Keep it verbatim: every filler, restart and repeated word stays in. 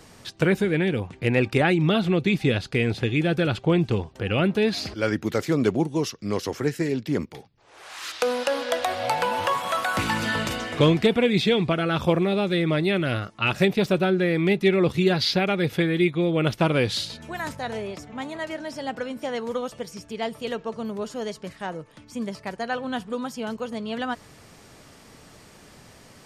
trece de enero, en el que hay más noticias que enseguida te las cuento, pero antes... La Diputación de Burgos nos ofrece el tiempo. ¿Con qué previsión para la jornada de mañana? Agencia Estatal de Meteorología, Sara de Federico, buenas tardes. Buenas tardes. Mañana viernes en la provincia de Burgos persistirá el cielo poco nuboso o despejado, sin descartar algunas brumas y bancos de niebla